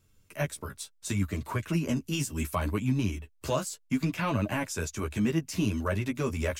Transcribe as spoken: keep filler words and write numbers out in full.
experts so you can quickly and easily find what you need. Plus, you can count on access to a committed team ready to go the extra